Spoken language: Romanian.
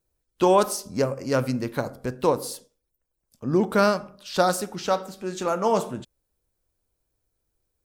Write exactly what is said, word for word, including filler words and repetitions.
Toți i-a, i-a vindecat, pe toți. Luca șase cu șaptesprezece la nouăsprezece.